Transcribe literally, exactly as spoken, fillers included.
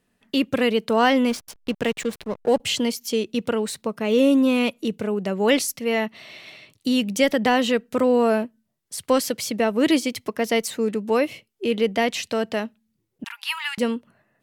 И про ритуальность, и про чувство общности, и про успокоение, и про удовольствие, и где-то даже про способ себя выразить, показать свою любовь или дать что-то другим людям,